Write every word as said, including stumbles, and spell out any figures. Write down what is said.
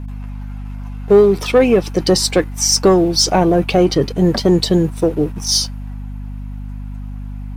All three of the district's schools are located in Tinton Falls.